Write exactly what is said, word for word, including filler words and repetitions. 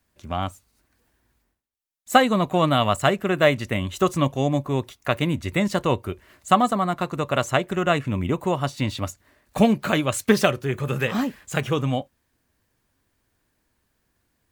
きます。最後のコーナーはサイクル大辞典。一つの項目をきっかけに自転車トーク、さまざまな角度からサイクルライフの魅力を発信します。今回はスペシャルということで、はい、先ほども